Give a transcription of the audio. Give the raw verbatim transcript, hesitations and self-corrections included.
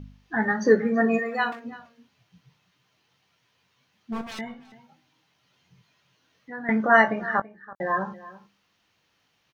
อ่านหนังสือพิมพ์วันนี้หรือยังรู้ไหมเรื่องนั้นกลายเป็นข่าวไปแล้ว